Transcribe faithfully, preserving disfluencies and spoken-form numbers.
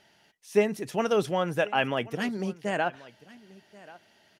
since. It's one of those ones that I'm like, did I make that up?